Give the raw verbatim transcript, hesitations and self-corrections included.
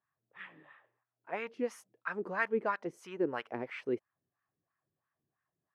I just I'm glad we got to see them, like, actually